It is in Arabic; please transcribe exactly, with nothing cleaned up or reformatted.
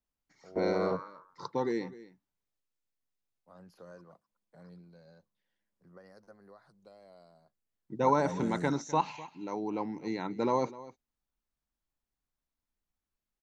و... فتختار ايه؟ وعندي سؤال بقى. يعني ال- البني آدم الواحد ده ده واقف في يعني المكان الصح، لو لو يعني ده لو واقف